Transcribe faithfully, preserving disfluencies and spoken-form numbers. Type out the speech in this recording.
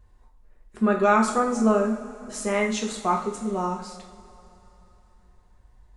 If my glass runs low, the sand shall sparkle to the last.